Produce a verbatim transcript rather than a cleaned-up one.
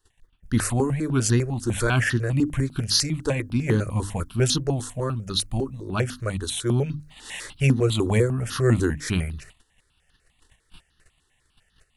Before he was able to fashion any preconceived idea of what visible form this potent life might assume, he was aware of further change.